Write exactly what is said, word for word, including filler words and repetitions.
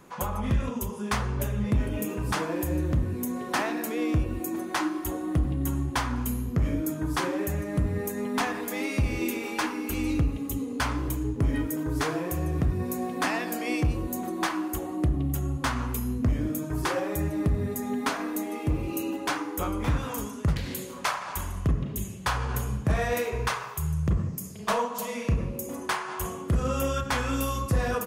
My music and music and me. Music and me. Music and me. Music and me. My music. Hey, O G.